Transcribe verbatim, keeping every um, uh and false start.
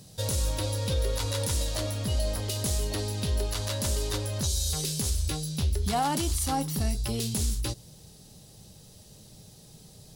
Ja, die Zeit vergeht.